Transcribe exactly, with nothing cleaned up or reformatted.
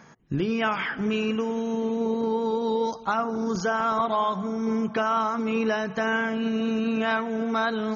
ليحملوا أوزارهم كاملة يوم